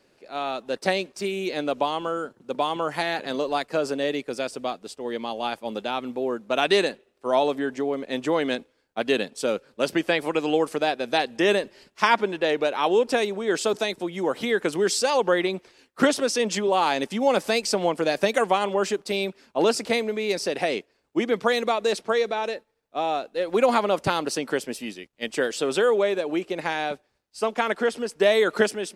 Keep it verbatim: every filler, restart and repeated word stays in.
uh, the tank tee and the bomber, the bomber hat and look like Cousin Eddie, because that's about the story of my life on the diving board. But I didn't. For all of your joy, enjoyment, I didn't. So let's be thankful to the Lord for that, that that didn't happen today. But I will tell you, we are so thankful you are here because we're celebrating Christmas in July. And if you want to thank someone for that, thank our Vine worship team. Alyssa came to me and said, hey, we've been praying about this, pray about it. Uh, we don't have enough time to sing Christmas music in church. So is there a way that we can have some kind of Christmas day or Christmas